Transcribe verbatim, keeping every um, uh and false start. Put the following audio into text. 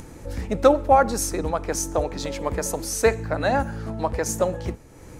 Então pode ser uma questão que a gente, uma questão seca, né? Uma questão que